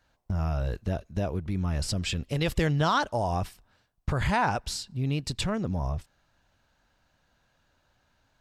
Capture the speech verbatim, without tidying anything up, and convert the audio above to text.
Uh, that that would be my assumption. And if they're not off, perhaps you need to turn them off.